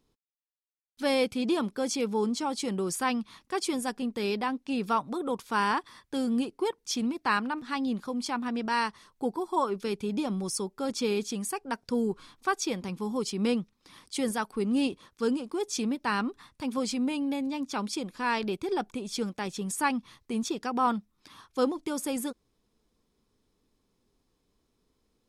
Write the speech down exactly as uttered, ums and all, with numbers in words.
Về thí điểm cơ chế vốn cho chuyển đổi xanh, các chuyên gia kinh tế đang kỳ vọng bước đột phá từ Nghị quyết chín mươi tám năm hai nghìn không trăm hai mươi ba của Quốc hội về thí điểm một số cơ chế chính sách đặc thù phát triển thành phố Hồ Chí Minh. Chuyên gia khuyến nghị với Nghị quyết chín mươi tám, thành phố Hồ Chí Minh nên nhanh chóng triển khai để thiết lập thị trường tài chính xanh, tín chỉ carbon với mục tiêu xây dựng